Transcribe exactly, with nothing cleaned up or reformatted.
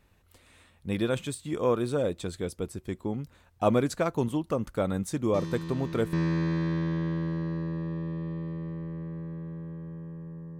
Nejde naštěstí o ryze české specifikum. Americká konzultantka Nancy Duarte k tomu trefí.